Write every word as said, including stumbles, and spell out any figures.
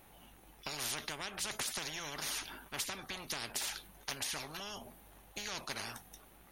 Els acabats exteriors estan pintats en salmó i ocre.